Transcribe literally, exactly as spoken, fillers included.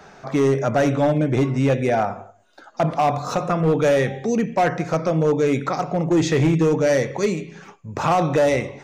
के आबाई गांव में भेज दिया गया। अब आप खत्म हो गए, पूरी पार्टी खत्म हो गई, कारकुन कोई शहीद हो गए, कोई भाग गए।